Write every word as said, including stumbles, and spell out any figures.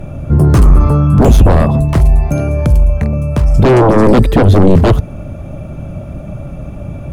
Bonsoir. Dans Lectures et Libertés,